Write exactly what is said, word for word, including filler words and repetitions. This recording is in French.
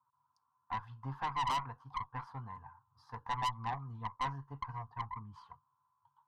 Avis défavorable à titre personnel, cet amendement n'ayant pas été présenté en commission.